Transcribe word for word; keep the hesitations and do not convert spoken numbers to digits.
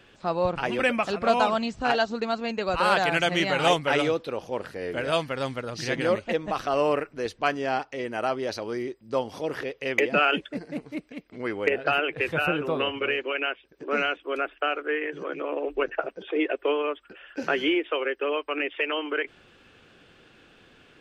favor. Hay Hombre, el protagonista hay... de las últimas veinticuatro ah, horas. Ah, que no era a mí, perdón, perdón. Hay otro, Jorge. Perdón, perdón, perdón. Señor que embajador de España en Arabia Saudí, don Jorge Evia. ¿Qué tal? Muy buenas. ¿Qué tal? ¿Qué tal? Un hombre, buenas, buenas, buenas tardes. Bueno, buenas, sí, a todos allí, sobre todo con ese nombre.